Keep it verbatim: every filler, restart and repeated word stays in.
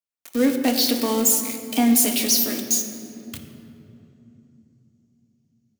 root vegetables, and citrus fruits.